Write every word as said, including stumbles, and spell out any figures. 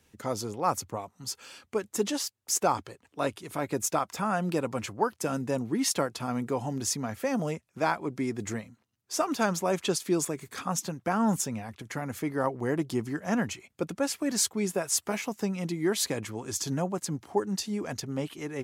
It causes lots of problems. But to just stop it, like if I could stop time, get a bunch of work done, then restart time and go home to see my family, that would be the dream. Sometimes life just feels like a constant balancing act of trying to figure out where to give your energy. But the best way to squeeze that special thing into your schedule is to know what's important to you and to make it a